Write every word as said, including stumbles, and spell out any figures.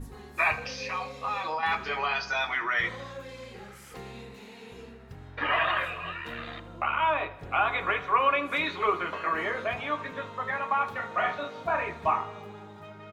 That chump, I laughed him last time we raided. Aye, I'll get rich ruining these losers' careers, and you can just forget about your precious Smitty spot.